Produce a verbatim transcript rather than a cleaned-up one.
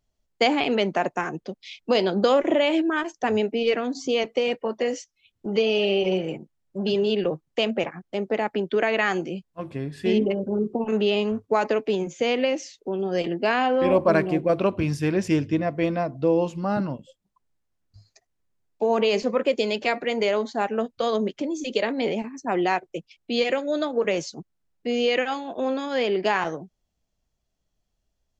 Deja de inventar tanto. Bueno, dos resmas también pidieron siete potes de vinilo, témpera, témpera, pintura grande. Ok, sí. Pidieron también cuatro pinceles, uno delgado, Pero ¿para qué uno... cuatro pinceles si él tiene apenas dos manos? Por eso, porque tiene que aprender a usarlos todos. Es que ni siquiera me dejas hablarte. Pidieron uno grueso, pidieron uno delgado,